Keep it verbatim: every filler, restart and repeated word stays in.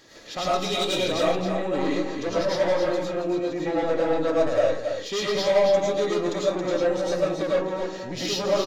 শান্তিনিকেতনের জামমুড়ি জনসভাপতি মুখ্যমন্ত্রী মমতা বন্দ্যোপাধ্যায় সেই সভাপতি থেকে রবীন্দ্রনাথ জন্মস্থান বিশ্বভারতী